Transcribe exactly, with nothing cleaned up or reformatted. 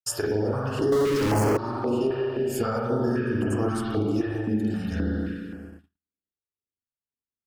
Stenographie verantwortliche, fördernde und korrespondierende Mitglieder.